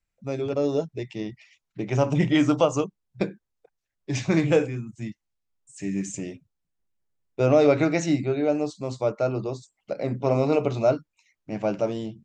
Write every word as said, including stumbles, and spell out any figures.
No hay lugar a dudas de que, de que, esa- de que eso pasó. Es muy gracioso, sí. Sí, sí, sí. Pero no, igual creo que sí, creo que igual nos, nos falta a los dos, en- por lo menos en lo personal, me falta a mí